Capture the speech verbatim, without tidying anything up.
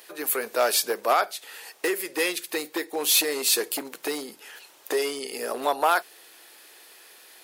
de enfrentar esse debate. É evidente que tem que ter consciência que tem, tem uma máquina